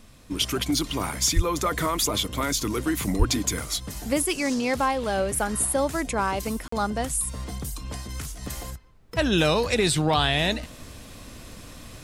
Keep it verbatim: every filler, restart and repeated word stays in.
Restrictions apply. See Lowe's.com slash appliance delivery for more details. Visit your nearby Lowe's on Silver Drive in Columbus. Hello, it is Ryan.